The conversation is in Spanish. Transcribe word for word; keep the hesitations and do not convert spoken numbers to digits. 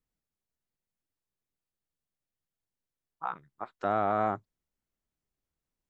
Ah, está,